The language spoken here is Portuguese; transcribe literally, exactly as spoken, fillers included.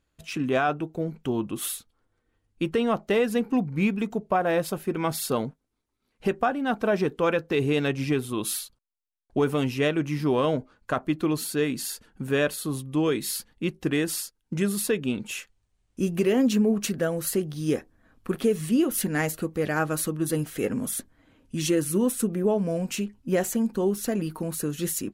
compartilhado com todos. E tenho até exemplo bíblico para essa afirmação. Reparem na trajetória terrena de Jesus. O Evangelho de João, capítulo seis, versos dois e três, diz o seguinte: E grande multidão o seguia, porque via os sinais que operava sobre os enfermos. E Jesus subiu ao monte e assentou-se ali com os seus discípulos.